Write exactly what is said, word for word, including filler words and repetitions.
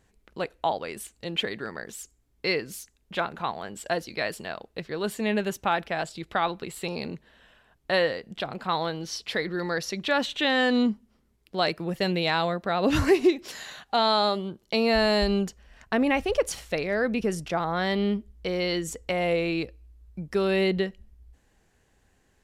like always in trade rumors, is John Collins. As you guys know, if you're listening to this podcast, you've probably seen a John Collins trade rumor suggestion, like within the hour probably. um, and I mean, I think it's fair because John is a good